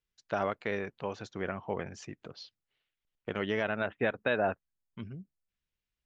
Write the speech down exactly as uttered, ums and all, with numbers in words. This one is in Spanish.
gustaba que todos estuvieran jovencitos, que no llegaran a cierta edad. Ujú.